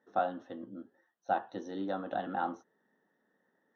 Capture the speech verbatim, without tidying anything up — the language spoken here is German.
Gefallen finden, sagte Silja mit einem ernsten